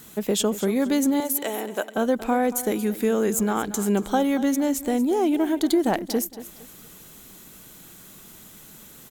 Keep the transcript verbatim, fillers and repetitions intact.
beneficial for your business and the other parts that you feel is not doesn't apply to your business, then yeah, you don't have to do that. Just